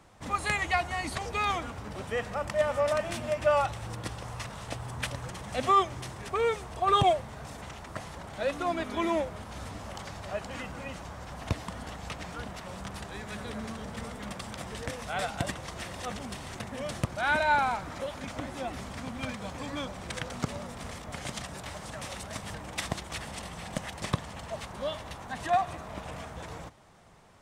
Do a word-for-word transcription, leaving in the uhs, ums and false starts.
Posez les gardiens, ils sont deux. Vous devez frapper avant la ligne les gars. Et boum, boum, trop long. Allez tombe, mais trop long. Allez, plus vite, plus vite. Voilà, allez. Ah, boum. Voilà. Faux bleu les gars, faux bleu. Bon, d'accord.